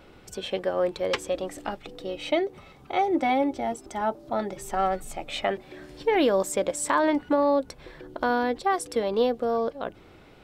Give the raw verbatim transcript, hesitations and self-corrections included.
You should go into the settings application and then just tap on the sound section. Here you'll see the silent mode, uh, just to enable or